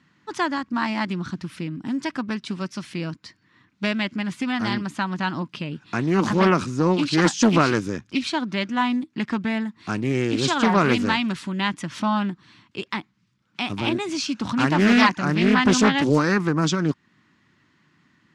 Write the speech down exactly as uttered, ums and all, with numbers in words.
אני רוצה לדעת מה היעד עם החטופים. אני רוצה לקבל תשובות סופיות. באמת, מנסים לנהל מסע ומתן, אוקיי. אני יכול לחזור, כי יש תשובה לזה. אי אפשר דדליין לקבל. אי אפשר להבין מה עם מפוני הצפון. אין איזושהי תוכנית עבודה, אתה מבין מה אני אומרת? אני פשוט רואה, ומה שאני...